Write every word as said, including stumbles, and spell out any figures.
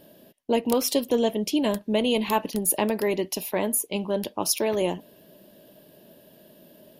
Like most of the Leventina, many inhabitants emigrated to France, England, Australia.